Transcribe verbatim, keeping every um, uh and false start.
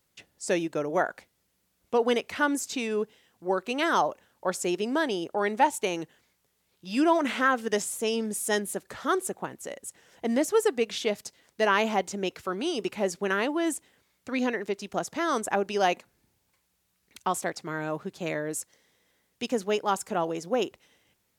so you go to work. But when it comes to working out or saving money or investing, you don't have the same sense of consequences. And this was a big shift that I had to make for me, because when I was three hundred fifty plus pounds, I would be like, I'll start tomorrow. Who cares? Because weight loss could always wait.